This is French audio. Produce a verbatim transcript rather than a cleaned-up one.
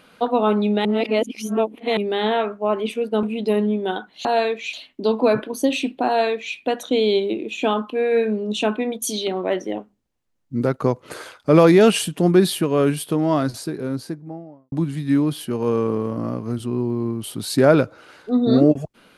voir un humain, qu'est-ce que c'est donc un humain, voir les choses d'un vue d'un humain. Euh, je- donc ouais, pour ça, je suis pas, je suis pas très, je suis un peu, je suis un peu mitigée, on va dire. D'accord. Alors hier, je suis tombé sur euh, justement un, sé- un segment, un bout de vidéo sur euh, un réseau social où Mhm. on